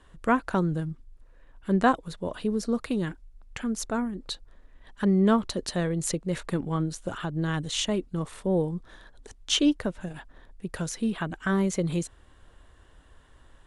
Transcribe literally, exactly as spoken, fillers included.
brack on them, and that was what he was looking at, transparent, and not at her insignificant ones that had neither shape nor form, at the cheek of her, because he had eyes in his